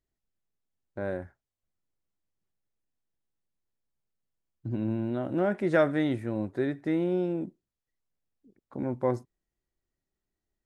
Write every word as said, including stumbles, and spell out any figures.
É. Não, não é que já vem junto, ele tem, como eu posso,